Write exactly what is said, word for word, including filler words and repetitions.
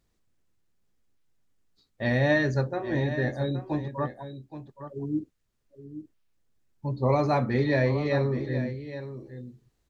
É, exatamente. É, Ele controla, controla as abelhas aí, ele, ele